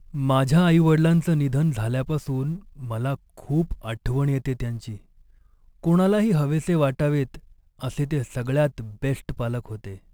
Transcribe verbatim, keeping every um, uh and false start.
माझ्या आईवडिलांचं निधन झाल्यापासून मला खूप आठवण येते त्यांची. कोणालाही हवेसे वाटावेत असे ते सगळ्यात बेस्ट पालक होते.